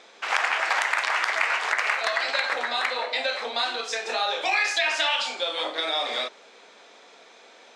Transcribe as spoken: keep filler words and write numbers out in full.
In der Kommando, in der Kommandozentrale. Wo ist der Sergeant? Keine Ahnung.